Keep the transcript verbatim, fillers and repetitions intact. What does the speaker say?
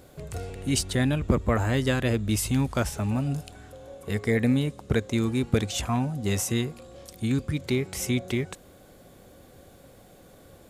इस चैनल पर पढ़ाए जा रहे विषयों का संबंध एकेडमिक प्रतियोगी परीक्षाओं जैसे यूपी टेट, सी टेट